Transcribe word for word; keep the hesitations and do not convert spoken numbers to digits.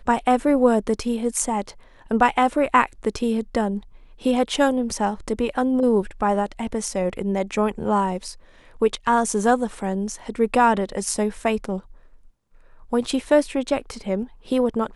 By every word that he had said, and by every act that he had done, he had shown himself to be unmoved by that episode in their joint lives, which Alice's other friends had regarded as so fatal. When she first rejected him, he would not